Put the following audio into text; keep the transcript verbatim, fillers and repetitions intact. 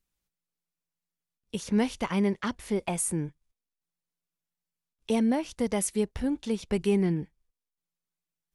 Ich möchte einen Apfel essen. Er möchte, dass wir pünktlich beginnen.